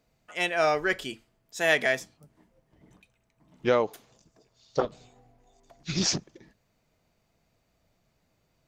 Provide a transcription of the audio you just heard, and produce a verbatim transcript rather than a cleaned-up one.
And uh, Ricky, say hi, guys. Yo. What's up?